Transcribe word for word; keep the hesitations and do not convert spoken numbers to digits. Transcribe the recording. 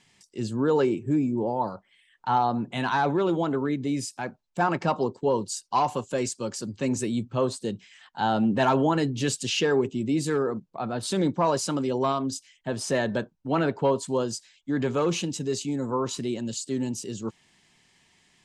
is really who you are. Um, and I really wanted to read these. I found a couple of quotes off of Facebook, some things that you posted um, that I wanted just to share with you. These are, I'm assuming probably some of the alums have said, but one of the quotes was, "Your devotion to this university and the students is